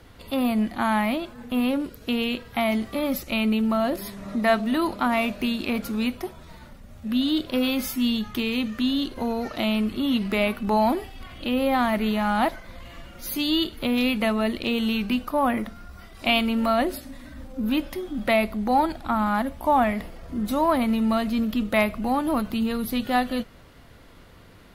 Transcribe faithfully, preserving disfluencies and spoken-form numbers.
N I M A L S, animals. W I T H with B A C K B O N E, backbone. A R E R C A L L E D, called. Animals with backbone are called. जो animal जिनकी backbone होती है उसे क्या कहते